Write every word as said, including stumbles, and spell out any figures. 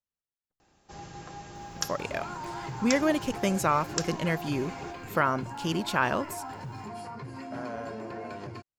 for you. We are going to kick things off with an interview from Katie Childs,